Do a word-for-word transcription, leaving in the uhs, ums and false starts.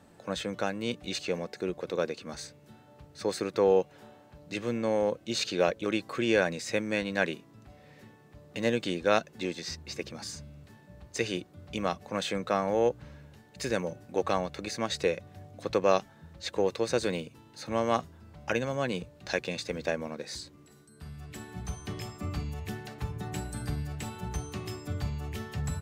この瞬間に意識を持ってくることができます。そうすると自分の意識がよりクリアに鮮明になり、エネルギーが充実してきます。ぜひ今この瞬間をいつでも五感を研ぎ澄まして、言葉、思考を通さずにそのままありのままに体験してみたいものです。